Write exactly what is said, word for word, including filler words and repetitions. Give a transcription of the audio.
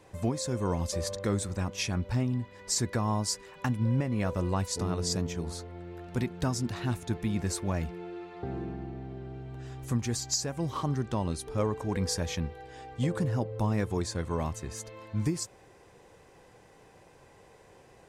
VoiceOver Artist goes without champagne, cigars, and many other lifestyle essentials. But it doesn't have to be this way. From just several hundred dollars per recording session, you can help buy a VoiceOver Artist. This